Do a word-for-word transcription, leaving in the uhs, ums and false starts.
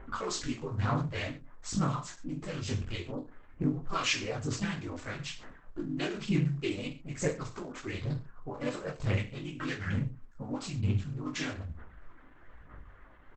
Of course, people now and then, smart, intelligent people, who will partially understand your French, but no human being, except the thought reader, will ever obtain any glimmering of what you need from your German.